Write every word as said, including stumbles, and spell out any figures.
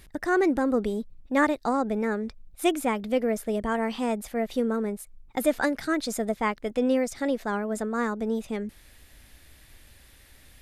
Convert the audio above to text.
A common bumblebee, not at all benumbed, zigzagged vigorously about our heads for a few moments, as if unconscious of the fact that the nearest honeyflower was a mile beneath him.